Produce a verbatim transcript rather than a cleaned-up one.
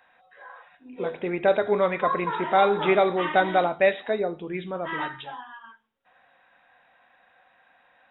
L'activitat econòmica principal gira al voltant de la pesca i el turisme de platja.